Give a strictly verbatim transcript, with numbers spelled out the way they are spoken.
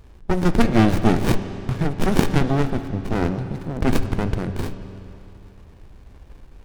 Well, the thing is this. I have just been looking for